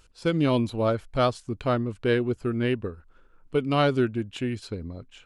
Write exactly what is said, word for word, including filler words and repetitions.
Simeon's wife passed the time of day with her neighbor, but neither did she say much.